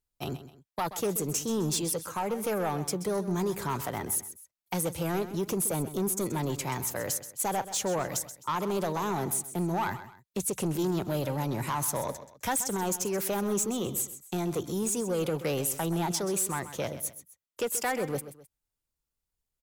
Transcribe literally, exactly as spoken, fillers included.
while kids and teens use a card of their own to build money confidence. As a parent, you can send instant money transfers, set up chores, automate allowance, and more. It's a convenient way to run your household, customized to your family's needs, and the easy way to raise financially smart kids. Get started with